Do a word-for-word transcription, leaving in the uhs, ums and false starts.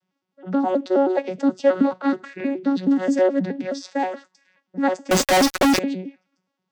Le Baroteur est entièrement inclus dans une réserve de biosphère, vaste espace protégé.